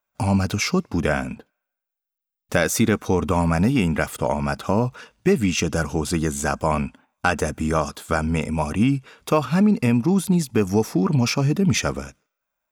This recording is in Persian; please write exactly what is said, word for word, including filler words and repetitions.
آمد و شد بودند. تأثیر پردامنه این رفت و آمدها به ویژه در حوزه زبان، ادبیات و معماری تا همین امروز نیز به وفور مشاهده می شود.